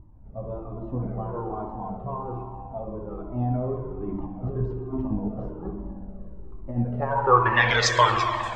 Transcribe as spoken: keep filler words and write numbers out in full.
of a, of a sort of lateralized montage uh, with an anode, the positive sponge on the left side, and the cathode, the negative sponge